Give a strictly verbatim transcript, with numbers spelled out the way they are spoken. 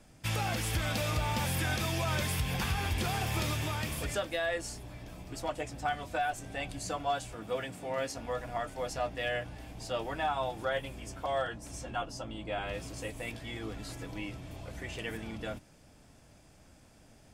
What's up, guys? We just want to take some time real fast and thank you so much for voting for us and working hard for us out there. So we're now writing these cards to send out to some of you guys to say thank you and just that we appreciate everything you've done.